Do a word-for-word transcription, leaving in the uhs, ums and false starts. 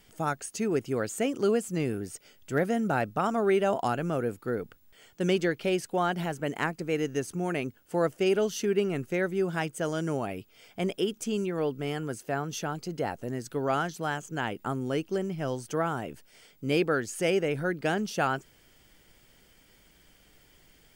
Fox two with your Saint Louis news, driven by Bomarito Automotive Group. The Major K Squad has been activated this morning for a fatal shooting in Fairview Heights, Illinois. An eighteen-year-old man was found shot to death in his garage last night on Lakeland Hills Drive. Neighbors say they heard gunshots